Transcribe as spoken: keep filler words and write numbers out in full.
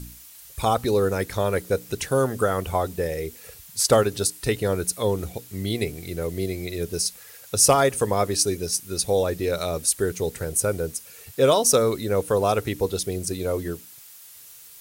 popular and iconic that the term Groundhog Day started just taking on its own meaning, you know, meaning, you know, this, aside from obviously this, this whole idea of spiritual transcendence, it also, you know, for a lot of people just means that, you know, you're,